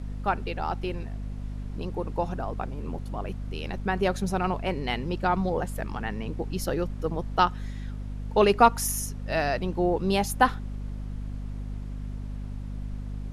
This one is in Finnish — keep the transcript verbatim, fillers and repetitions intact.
kandidaatin niin kuin kohdalta niin mut valittiin. Et mä en tiedä, onko mä sanonut ennen, mikä on mulle semmoinen niin kuin iso juttu, mutta oli kaksi äh, niin kuin miestä,